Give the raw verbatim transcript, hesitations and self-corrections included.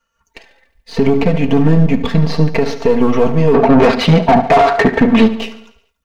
C'est le cas du domaine du Prinsenkasteel, aujourd'hui reconverti en parc public.